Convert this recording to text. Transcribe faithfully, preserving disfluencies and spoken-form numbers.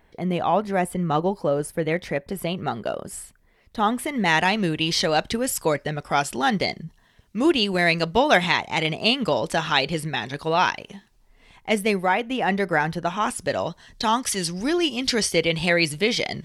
and they all dress in Muggle clothes for their trip to Saint Mungo's. Tonks and Mad-Eye Moody show up to escort them across London, Moody wearing a bowler hat at an angle to hide his magical eye. As they ride the underground to the hospital, Tonks is really interested in Harry's vision,